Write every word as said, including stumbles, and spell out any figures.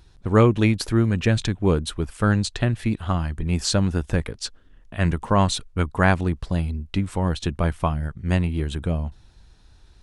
The road leads through majestic woods with ferns ten feet high beneath some of the thickets, and across a gravelly plain deforested by fire many years ago.